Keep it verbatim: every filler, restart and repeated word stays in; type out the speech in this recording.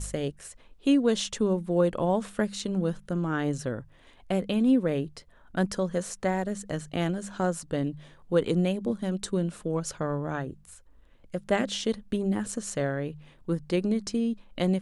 sakes, he wished to avoid all friction with the miser, at any rate until his status as Anna's husband would enable him to enforce her rights. If that should be necessary, with dignity and